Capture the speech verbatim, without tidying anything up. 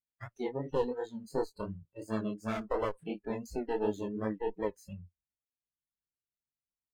A cable television system is an example of frequency division multiplexing.